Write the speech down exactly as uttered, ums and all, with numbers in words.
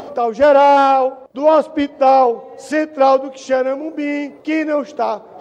Hospital Geral, do Hospital Central do Quixeramobim, que não está